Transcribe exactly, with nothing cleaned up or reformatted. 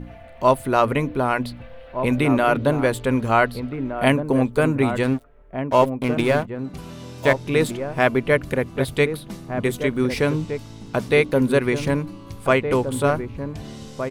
of flowering plants in the northern Western Ghats and Konkan region of India, checklist habitat characteristics, distribution ਅਤੇ conservation, phytoxia